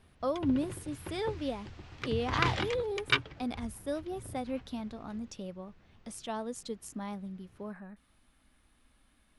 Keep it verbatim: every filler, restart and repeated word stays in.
Oh, Missus Sylvia, here I is. And as Sylvia set her candle on the table, Estralla stood smiling before her.